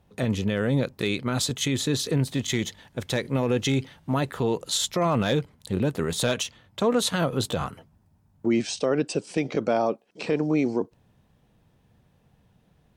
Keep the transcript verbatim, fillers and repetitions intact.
engineering at the Massachusetts Institute of Technology, Michael Strano, who led the research, told us how it was done. We've started to think about, can we re-